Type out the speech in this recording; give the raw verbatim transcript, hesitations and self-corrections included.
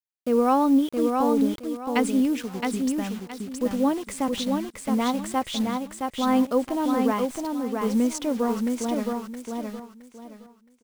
They were all neatly they were all folded, neatly folded as he usually as keeps he usually them, keeps with them. one exception, one exception, and that exception, that exception, lying open on the rest, open on the rest was Mister Brock's letter. letter.